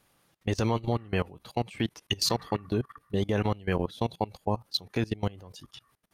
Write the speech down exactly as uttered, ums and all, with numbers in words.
Mes amendements numéros trente-huit et cent trente-deux, mais également numéro cent trente-trois, sont quasiment identiques.